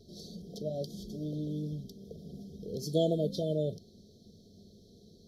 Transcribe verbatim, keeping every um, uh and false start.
live stream. It's going on my channel.